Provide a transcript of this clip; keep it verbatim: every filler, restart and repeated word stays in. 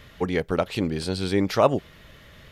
audio production business is in trouble.